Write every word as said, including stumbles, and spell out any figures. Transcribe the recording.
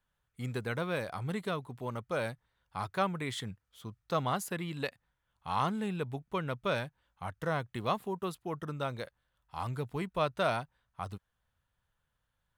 இந்த தடவ அமெரிக்காவுக்கு போனப்ப அகாமடேஷன் சுத்தமா சரியில்ல. ஆன்லைன்ல புக் பண்ணப்ப அட்ராக்டிவா போட்டோஸ் போட்டிருந்தாங்க, அங்க போய் பாத்தா அது